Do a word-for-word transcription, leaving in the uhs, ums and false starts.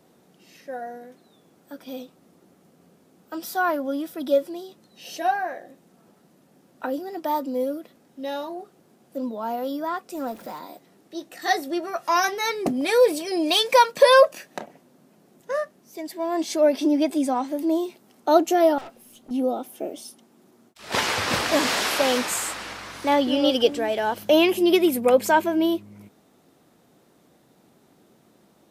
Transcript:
Sure. Okay. I'm sorry, will you forgive me? Sure. Are you in a bad mood? No. Then why are you acting like that? Because we were on the news, you nincompoop! Since we're on shore, can you get these off of me? I'll dry off you off first. Ugh, thanks. Now you You're need welcome. to get dried off. And can you get these ropes off of me?